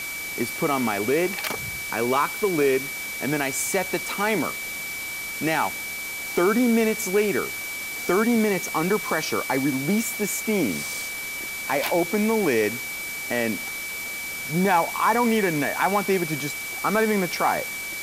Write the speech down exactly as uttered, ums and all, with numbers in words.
is put on my lid, I lock the lid, and then I set the timer. Now, thirty minutes later, thirty minutes under pressure, I release the steam. I open the lid, and now I don't need a knife. I want David to just, I'm not even gonna try it.